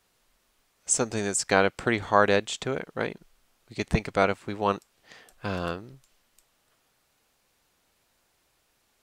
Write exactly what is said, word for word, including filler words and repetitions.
something that's got a pretty hard edge to it, right? We could think about if we want um,